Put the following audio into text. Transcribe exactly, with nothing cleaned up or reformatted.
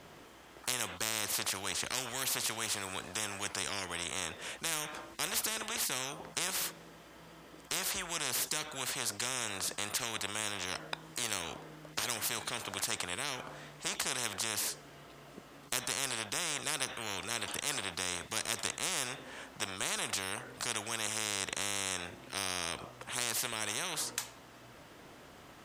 in a bad situation, a worse situation than what they already in. Now, understandably so, if if he would have stuck with his guns and told the manager, you know, I don't feel comfortable taking it out, he could have just, at the end of the day, not at, well, not at the end of the day, but at the end, the manager could have went ahead and uh, had somebody else